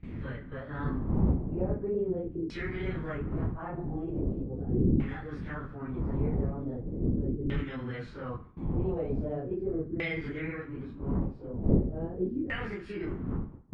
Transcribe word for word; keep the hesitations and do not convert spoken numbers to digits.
But, but, um, we are pretty, like, conservative, like, I don't believe in people dying. And not those Californians, I hear they're on the, like, the no-no list, so. Anyways, uh, these are friends, and they're here with me this morning, so, uh, in two thousand two,